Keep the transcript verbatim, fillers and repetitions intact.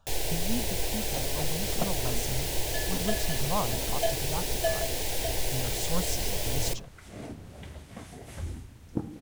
to lead the people away from a lesson with which Nebron ought to be occupied. They are sources of mischief.